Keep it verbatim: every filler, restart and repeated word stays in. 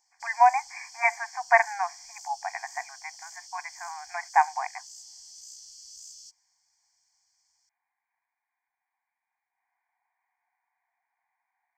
pulmones y eso es súper nocivo para la salud, entonces por eso no es tan buena.